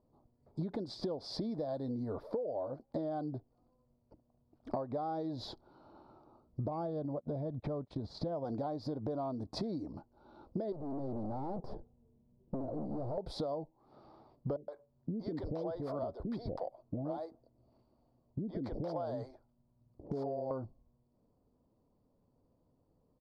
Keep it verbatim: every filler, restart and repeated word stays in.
you can still see that in year four, and our guys buying what the head coach is selling, guys that have been on the team. Maybe, maybe not. You know, you hope so. But you can, you can play, play for other people, people right? You can, you can play, play for